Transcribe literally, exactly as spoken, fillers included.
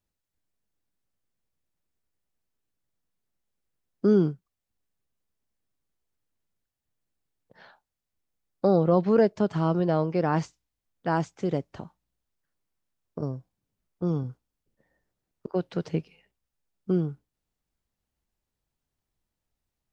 응. 어, 러브레터 다음에 나온 게 라스, 라스트 레터. 어, 응. 그것도 되게, 응.